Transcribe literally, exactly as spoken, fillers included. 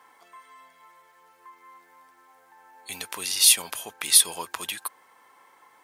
Une position propice au repos du corps.